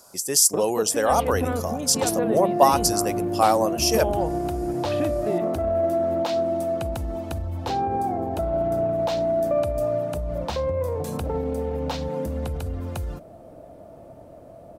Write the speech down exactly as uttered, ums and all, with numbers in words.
This lowers their operating costs because the more boxes they can pile on a ship,